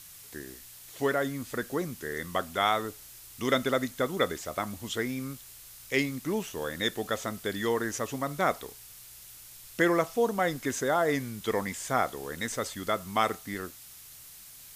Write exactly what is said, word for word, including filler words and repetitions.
fuera infrecuente en Bagdad durante la dictadura de Saddam Hussein e incluso en épocas anteriores a su mandato. Pero la forma en que se ha entronizado en esa ciudad mártir